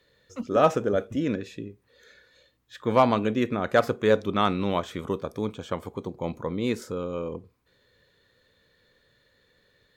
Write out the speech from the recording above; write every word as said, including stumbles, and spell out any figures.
lasă de la tine și... Și cumva m-am gândit, na, chiar să pierd un an nu aș fi vrut atunci și am făcut un compromis.